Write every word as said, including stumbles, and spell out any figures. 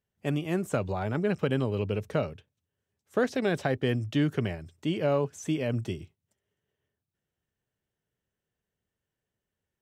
and the end subline, I'm going to put in a little bit of code. First, I'm going to type in do command, D O C M D.